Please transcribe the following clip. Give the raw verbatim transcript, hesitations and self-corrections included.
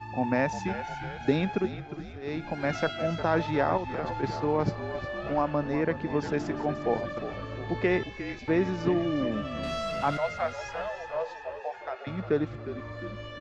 Comece dentro de você e comece a contagiar outras pessoas com a maneira que você se comporta. Porque, às vezes, o, a nossa ação, o nosso comportamento, ele, ele